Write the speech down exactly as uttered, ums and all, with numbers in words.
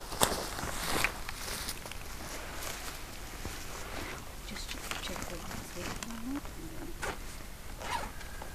Just check the